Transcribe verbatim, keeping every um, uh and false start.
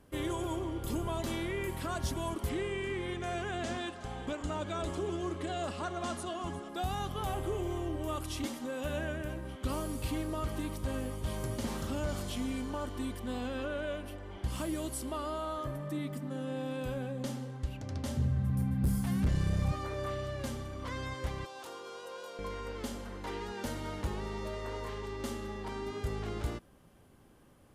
Իում թումանի քաջորդիներ բռնագալ թուրքը հարվածով տաղագու աղջիկներ կանքի մարտիկներ խղճի մարտիկներ հայոց մարտիկներ